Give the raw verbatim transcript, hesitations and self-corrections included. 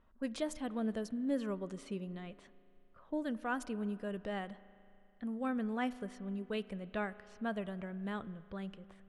We've just had one of those miserable deceiving nights. Cold and frosty when you go to bed, and warm and lifeless when you wake in the dark, smothered under a mountain of blankets.